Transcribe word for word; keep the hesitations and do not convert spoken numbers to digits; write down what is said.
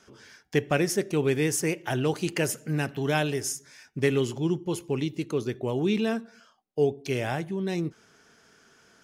¿Te parece que obedece a lógicas naturales de los grupos políticos de Coahuila o que hay una